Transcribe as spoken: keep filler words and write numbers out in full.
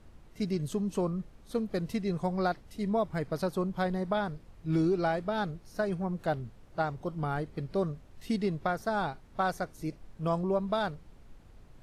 ที่ดินชุมชนซึ่งเป็นที่ดินของรัฐที่มอบให้ประชาชนภายในบ้านหรือหลายบ้านใช้ร่วมกันตามกฎหมายเป็นต้นที่ดินป่าซ่าป่าศักดิ์สิทธิ์หนองรวมบ้าน